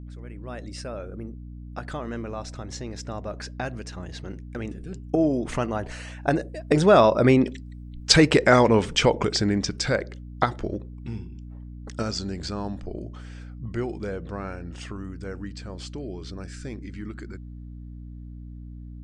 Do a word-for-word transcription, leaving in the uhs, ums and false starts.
already, rightly so. I mean, I can't remember last time seeing a Starbucks advertisement. I mean, all frontline. And as well, I mean... Take it out of chocolates and into tech. Apple, mm. as an example, built their brand through their retail stores. And I think if you look at the